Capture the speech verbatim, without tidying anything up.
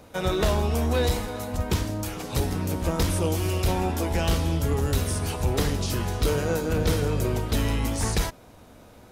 And along the way, hope to find some more forgotten words or ancient melodies.